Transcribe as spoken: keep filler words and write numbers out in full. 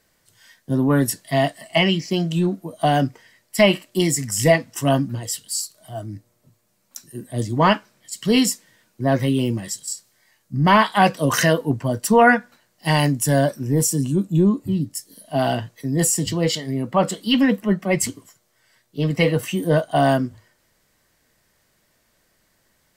In other words, uh, anything you um, take is exempt from Maasros. Um, as you want, as you please, without taking any Maasros. Ma'at ochel upatur, and uh, this is you you eat uh, in this situation in your patur, even if by tziruf. You even take a few uh, um,